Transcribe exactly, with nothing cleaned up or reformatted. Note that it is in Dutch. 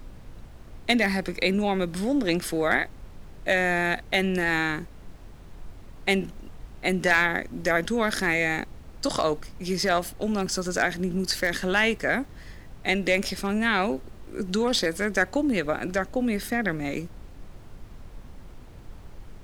En daar heb ik enorme bewondering voor. Uh, en, uh, en, en daar, daardoor ga je toch ook jezelf, ondanks dat het eigenlijk niet moet vergelijken. En denk je van, nou, doorzetten, daar kom je, daar kom je verder mee.